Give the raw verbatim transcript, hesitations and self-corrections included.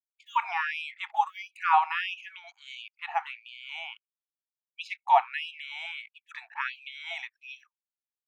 พูดไง พี่พูดไว้คราวหน้าถ้ามีอีกให้ทำอย่างงี้ ไม่ใช่ก่อนหน้านี้ พี่พูดถึงทางนี้หรือเปล่า?